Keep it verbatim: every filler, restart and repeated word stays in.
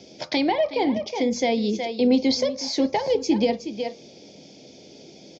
Teqqim ara kan deg tensayit imi tusa-d tsuta i tt-iddir